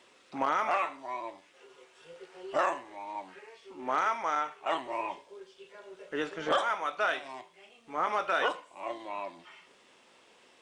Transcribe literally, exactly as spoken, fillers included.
Мама. Мама. Я скажи, мама, дай. Мама, дай.